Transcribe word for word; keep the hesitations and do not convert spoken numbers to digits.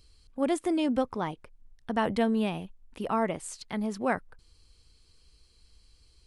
What is the new book like about Daumier, the artist, and his work?